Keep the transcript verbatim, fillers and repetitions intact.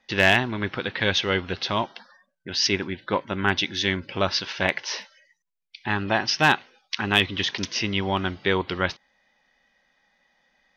There, when we put the cursor over the top, you'll see that we've got the Magic Zoom Plus effect, and that's that. And now you can just continue on and build the rest.